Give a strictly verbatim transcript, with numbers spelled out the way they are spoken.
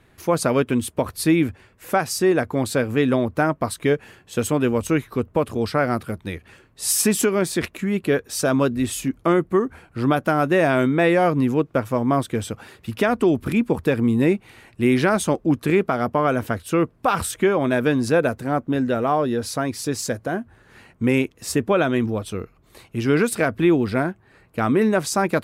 fois, ça va être une sportive facile à conserver longtemps parce que ce sont des voitures qui ne coûtent pas trop cher à entretenir. C'est sur un circuit que ça m'a déçu un peu. Je m'attendais à un meilleur niveau de performance que ça. Puis quant au prix, pour terminer, les gens sont outrés par rapport à la facture parce qu'on avait une Z à trente mille dollars il y a cinq, six, sept ans, mais c'est pas la même voiture. Et je veux juste rappeler aux gens qu'en mille neuf cent quatre-vingt-dix,